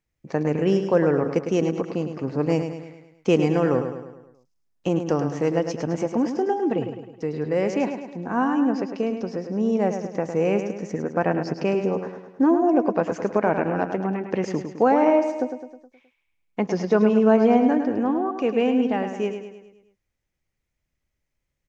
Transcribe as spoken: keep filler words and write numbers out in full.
Tan de rico el olor que tiene, porque incluso le tienen olor. Entonces la chica me decía, ¿cómo es tu nombre? Entonces yo le decía, ay, no sé qué, entonces mira, esto te hace esto, te sirve para no sé qué. Y yo, no, lo que pasa es que por ahora no la tengo en el presupuesto. Entonces yo me iba yendo, entonces, no, que ve, mira, si es...